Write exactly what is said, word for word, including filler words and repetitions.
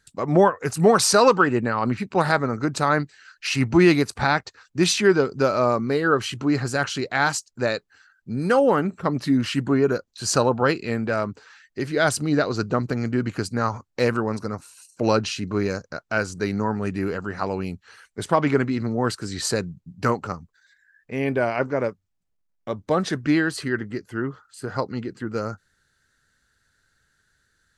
but more, it's more celebrated now. I mean, people are having a good time. Shibuya gets packed this year. The, the uh, mayor of Shibuya has actually asked that no one come to Shibuya to, to celebrate. And um, if you ask me, that was a dumb thing to do, because now everyone's going to flood Shibuya as they normally do every Halloween. It's probably going to be even worse because you said don't come. And uh, I've got a, a bunch of beers here to get through. So help me get through the